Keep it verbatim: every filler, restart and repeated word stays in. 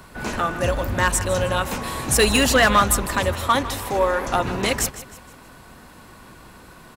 Um, they don't look masculine enough. So usually I'm on some kind of hunt for a mix.